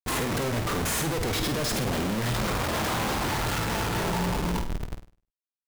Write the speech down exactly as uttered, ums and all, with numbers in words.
戦闘力を全て引き出してはいない。